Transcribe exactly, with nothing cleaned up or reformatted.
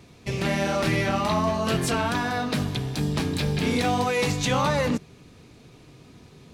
Nearly all the time, he always joins.